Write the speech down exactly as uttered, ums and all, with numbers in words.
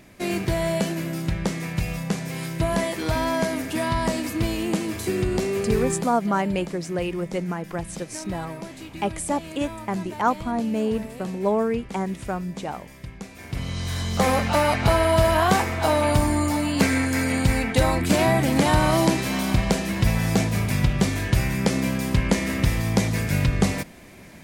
Dearest love, my makers laid within my breast of snow. Accept it and the Alpine Maid from Lori and from Joe. Oh, oh, oh, oh, you don't care to know.